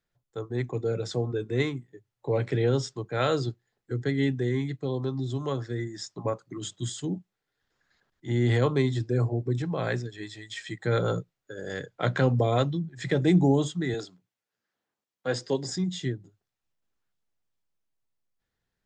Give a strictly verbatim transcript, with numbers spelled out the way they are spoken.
Também quando eu era só um neném, com a criança no caso, eu peguei dengue pelo menos uma vez no Mato Grosso do Sul e realmente derruba demais a gente. A gente fica é, acamado e fica dengoso mesmo. Faz todo sentido.